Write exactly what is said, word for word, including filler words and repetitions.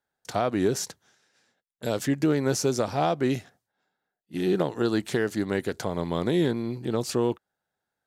hobbyist. Uh, if you're doing this as a hobby, you don't really care if you make a ton of money, and, you know, throw